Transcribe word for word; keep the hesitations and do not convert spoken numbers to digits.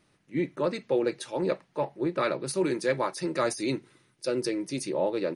與嗰啲暴力闖入國會大樓嘅騷亂者劃清界線，真正支持我嘅人